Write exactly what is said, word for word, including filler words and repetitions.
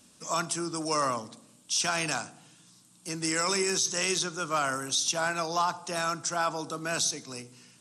onto the world, China. In the earliest days of the virus, China locked down travel domestically.